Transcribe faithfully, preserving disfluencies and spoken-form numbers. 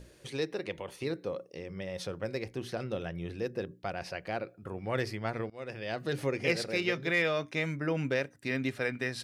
Newsletter, que por cierto, eh, me sorprende que esté usando la newsletter para sacar rumores y más rumores de Apple, porque es que repente... yo creo que en Bloomberg tienen diferentes